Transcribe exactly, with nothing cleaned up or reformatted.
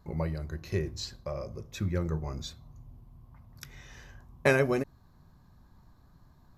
or my younger kids, uh, the two younger ones. And I went